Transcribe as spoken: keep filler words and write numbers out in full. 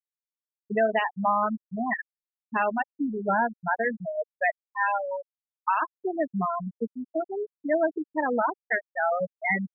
You know, that mom snack, how much we love motherhood, but how often as moms, we can sort of feel like we kind of lost ourselves and